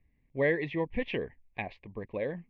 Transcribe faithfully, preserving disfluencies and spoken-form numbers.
"Where is your pitcher?" asked the bricklayer.